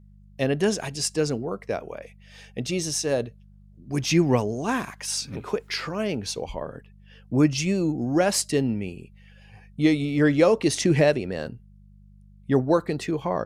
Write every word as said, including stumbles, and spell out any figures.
And it does, it just doesn't work that way. And Jesus said, would you relax and quit trying so hard? Would you rest in me? Your, your yoke is too heavy, man. You're working too hard.